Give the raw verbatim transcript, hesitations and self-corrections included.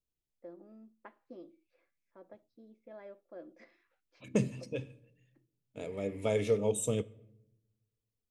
Então, paciência. Só daqui, sei lá eu quando. É, vai, vai jogar o sonho